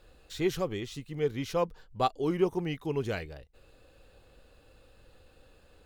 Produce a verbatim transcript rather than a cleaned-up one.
শেষ হবে সিকিমের ঋষভ বা ঐরকমই কোনও জায়গায়